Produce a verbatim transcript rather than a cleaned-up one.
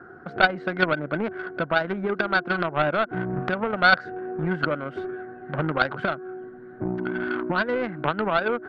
अवस्था आइसक्यो भने पनि तपाईले एउटा मात्र नभएर डबल मार्क्स युज गर्नुहोस् भन्नुभएको छ। उहाँले भन्नुभयो